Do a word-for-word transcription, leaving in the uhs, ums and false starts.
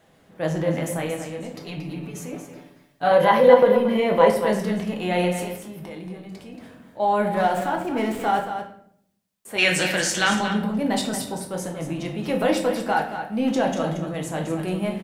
President S I S unit A D U P से, राहिला परवीन है वाइस प्रेसिडेंट है ए आई एस एफ की दिल्ली यूनिट की, और साथ ही मेरे साथ सैयद जफर इस्लाम मौजूद होंगे, नेशनल स्पोक्स पर्सन है बीजेपी के। वरिष्ठ पत्रकार नीरजा चौधरी मेरे साथ जुड़ गई हैं।